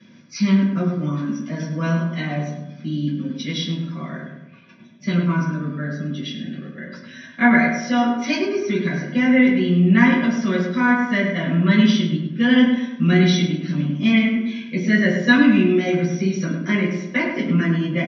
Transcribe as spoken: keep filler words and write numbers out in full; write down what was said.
Ten of Wands, as well as the Magician card. Ten of Wands in the reverse, Magician in the reverse. Alright, so taking these three cards together, the Knight of Swords card says that money should be good, money should be coming in. It says that some of you may receive some unexpected money that